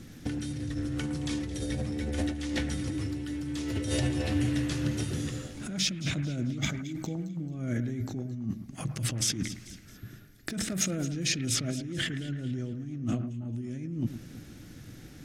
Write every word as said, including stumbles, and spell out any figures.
هاشم الحداد يحييكم وإليكم التفاصيل. كثف الجيش الإسرائيلي خلال اليومين الماضيين